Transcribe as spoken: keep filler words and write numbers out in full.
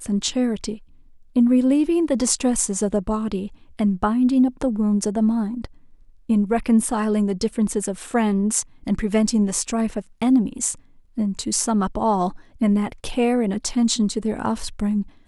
acts and charity in relieving the distresses of the body and binding up the wounds of the mind, in reconciling the differences of friends and preventing the strife of enemies, and to sum up all, in that care and attention to their offspring